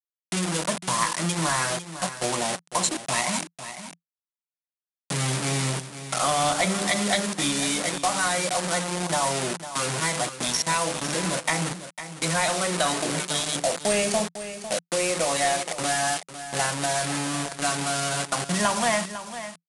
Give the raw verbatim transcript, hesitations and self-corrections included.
người bất tạ nhưng mà các cụ lại có sức khỏe. Ừ, ờ, anh anh anh thì anh có hai ông anh đầu rồi hai bà chị sau đến một anh, thì hai ông anh đầu cũng ở quê thôi, ở quê rồi à, mà làm làm trồng thanh long á.